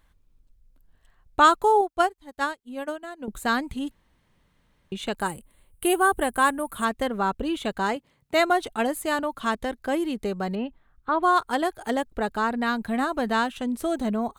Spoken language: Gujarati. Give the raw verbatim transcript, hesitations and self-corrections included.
પાકો ઉપર થતા ઈયળોના નુકસાનથી કરી શકાય, કેવા પ્રકારનું ખાતર વાપરી શકાય તેમજ અળસિયાનું ખાતર કઈ રીતે બને આવા અલગ અલગ પ્રકારના ઘણા બધા સંશોધનો